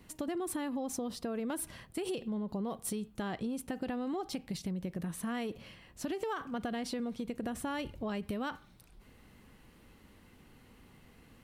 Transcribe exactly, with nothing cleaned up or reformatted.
ストでも再放送しております。ぜひモノコのツイッター、インスタグラムもチェックしてみてください。それではまた来週も聞いてください。お相手は